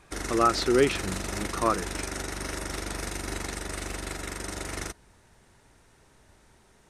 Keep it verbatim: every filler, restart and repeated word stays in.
A laceration in the cottage.